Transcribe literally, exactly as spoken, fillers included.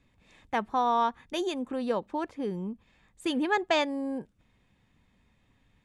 แต่พอได้ยินครูหยกพูดถึงสิ่งที่มันเป็น